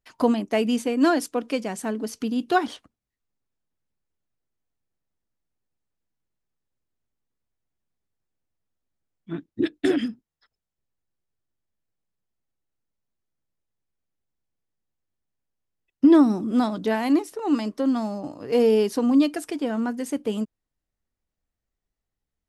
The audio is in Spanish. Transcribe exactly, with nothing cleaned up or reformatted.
comenta y dice, no, es porque ya es algo espiritual. No, no, ya en este momento no. Eh, son muñecas que llevan más de setenta.